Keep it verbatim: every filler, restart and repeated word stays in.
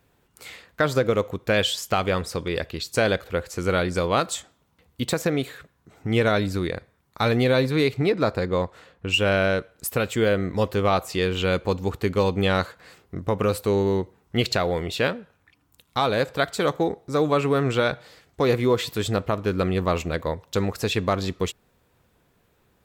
Każdego roku też stawiam sobie jakieś cele, które chcę zrealizować i czasem ich nie realizuję. Ale nie realizuję ich nie dlatego, że straciłem motywację, że po dwóch tygodniach po prostu nie chciało mi się, ale w trakcie roku zauważyłem, że pojawiło się coś naprawdę dla mnie ważnego, czemu chcę się bardziej poświęcić.